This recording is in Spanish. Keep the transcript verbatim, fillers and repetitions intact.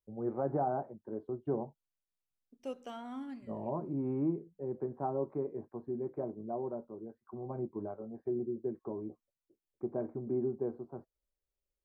muy rayada, entre esos yo, Total. ¿no? Y he pensado que es posible que algún laboratorio, así como manipularon ese virus del COVID, ¿qué tal que un virus de esos